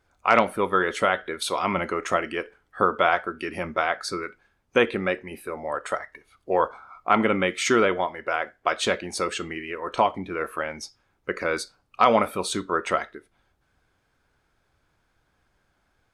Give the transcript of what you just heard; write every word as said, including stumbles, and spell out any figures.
I don't feel very attractive, so I'm going to go try to get her back or get him back so that they can make me feel more attractive. Or I'm going to make sure they want me back by checking social media or talking to their friends because I want to feel super attractive.